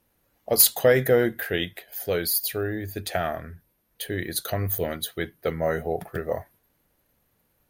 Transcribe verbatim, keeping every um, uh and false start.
Oswego Creek flows through the town to its confluence with the Mohawk River.